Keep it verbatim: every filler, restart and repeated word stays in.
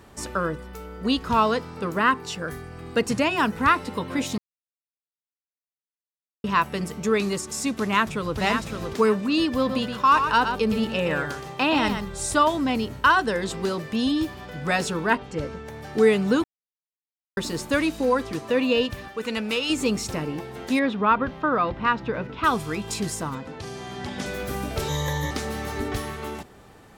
earth. We call it the rapture. But today on Practical Christian happens during this supernatural event where we will be caught up in the air, and so many others will be resurrected. We're in Luke verses thirty-four through thirty-eight with an amazing study. Here's Robert Furrow, pastor of Calvary, Tucson.